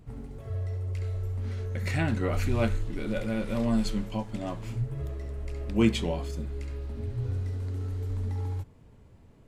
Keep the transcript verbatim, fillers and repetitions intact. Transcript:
A kangaroo, I feel like that, that, that one has been popping up way too often.